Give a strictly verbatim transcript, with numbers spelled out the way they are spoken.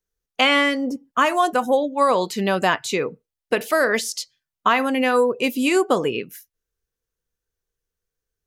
And I want the whole world to know that too. But first, I want to know if you believe.